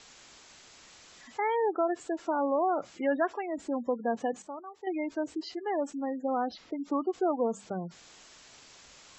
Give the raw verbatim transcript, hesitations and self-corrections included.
É, agora que você falou, eu já conheci um pouco da série, só não peguei pra assistir mesmo, mas eu acho que tem tudo pra eu gostar.